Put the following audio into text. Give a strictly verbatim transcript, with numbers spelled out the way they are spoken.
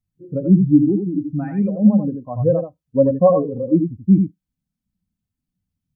رئيس جيبوتي إسماعيل عمر للقاهرة ولقائه الرئيس السيسي.